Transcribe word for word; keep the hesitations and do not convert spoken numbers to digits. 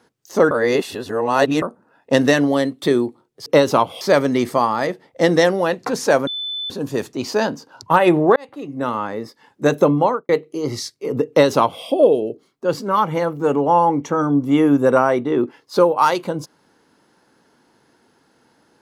thirty-ish as a light year, and then went to as a seventy-five, and then went to seven dollars and fifty cents. I recognize that the market is, as a whole, does not have the long-term view that I do, so I can